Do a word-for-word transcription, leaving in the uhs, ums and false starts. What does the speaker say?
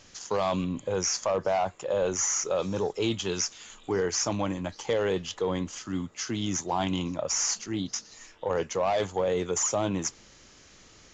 from as far back as uh, Middle Ages, where someone in a carriage going through trees lining a street or a driveway, the sun is